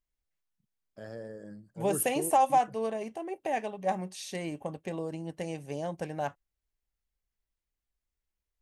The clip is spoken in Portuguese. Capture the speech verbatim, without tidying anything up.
É, é Você em gostoso. Salvador aí também pega lugar muito cheio, quando o Pelourinho tem evento ali na.